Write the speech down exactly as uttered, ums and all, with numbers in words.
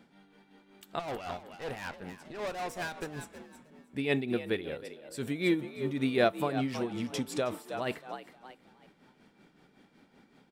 Oh well, it happens. You know what else happens? The ending of videos. So if you, you do the uh, fun, usual YouTube stuff, like